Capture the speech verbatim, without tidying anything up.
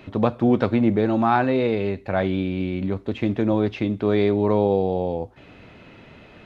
battuta, quindi bene o male tra i- gli ottocento e i novecento euro